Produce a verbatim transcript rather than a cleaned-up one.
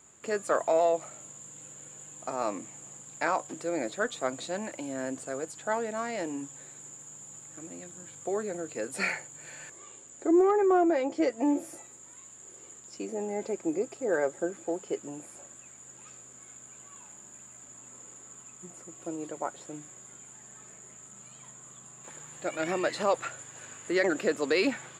kids are all um, out doing a church function, and so it's Charlie and I and how many younger? Four younger kids. Good morning, Mama and kittens. She's in there taking good care of her four kittens. It's so funny to watch them. Don't know how much help the younger kids will be.